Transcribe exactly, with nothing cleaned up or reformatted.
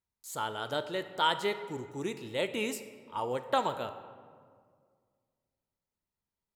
सालादांतले ताजे कुरकुरीत लॅटीस आवडटा म्हाका.